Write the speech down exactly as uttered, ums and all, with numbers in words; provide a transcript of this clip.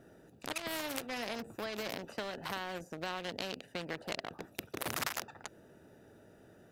And we're going to inflate it until it has about an eight finger tail.